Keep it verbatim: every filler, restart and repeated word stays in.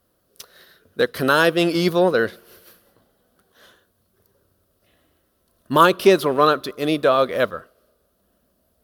They're conniving evil. They're My kids will run up to any dog ever